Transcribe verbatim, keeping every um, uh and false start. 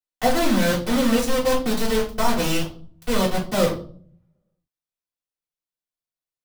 Every in the miserable fugitive body filled with hope.